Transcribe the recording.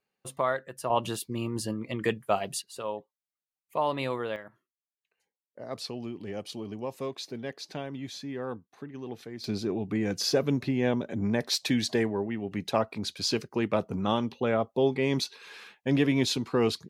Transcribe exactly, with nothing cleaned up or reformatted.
most part, it's all just memes and, and good vibes. So follow me over there. Absolutely, absolutely. Well, folks, the next time you see our pretty little faces, it will be at seven p.m. next Tuesday, where we will be talking specifically about the non-playoff bowl games and giving you some pros